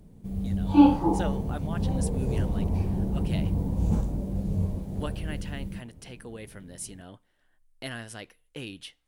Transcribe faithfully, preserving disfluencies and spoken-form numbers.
You know? So I'm watching this movie and I'm like, okay, what can I t- kind of take away from this, you know? And I was like, age.